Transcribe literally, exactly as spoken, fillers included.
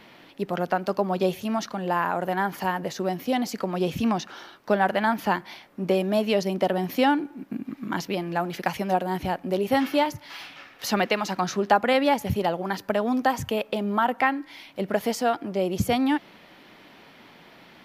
Y, por lo tanto, como ya hicimos con la ordenanza de subvenciones y como ya hicimos con la ordenanza de medios de intervención, más bien la unificación de la ordenanza de licencias, sometemos a consulta previa, es decir, algunas preguntas que enmarcan el proceso de diseño.